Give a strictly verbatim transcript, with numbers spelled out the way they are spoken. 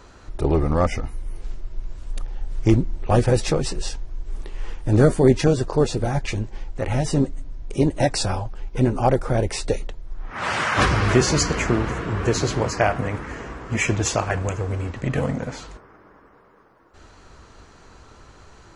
to live in Russia. He, life has choices. And therefore he chose a course of action that has him in exile in an autocratic state. This is the truth. This is what's happening. You should decide whether we need to be doing this.